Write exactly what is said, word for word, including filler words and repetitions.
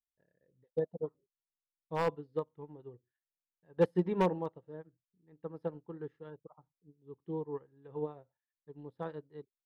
الدكاترة آه بالضبط هم دول، بس دي مرمطة فاهم، إن أنت مثلًا كل شوية تروح لدكتور اللي هو المساعد